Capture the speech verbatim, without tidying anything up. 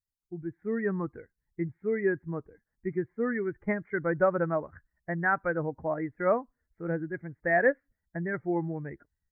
Ubesurya mutter. In Surya it's mutter. Because Surya was captured by David HaMelech and not by the whole Klal Yisrael, so it has a different status, and therefore more make.